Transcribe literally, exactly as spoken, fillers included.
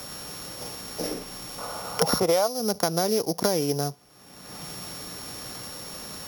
сериалы на канале Украина